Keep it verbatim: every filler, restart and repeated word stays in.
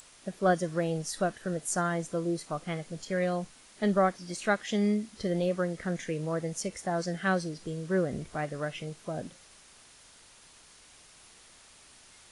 The floods of rain swept from its sides the loose volcanic material, and brought destruction to the neighboring country, more than six thousand houses being ruined by the rushing flood.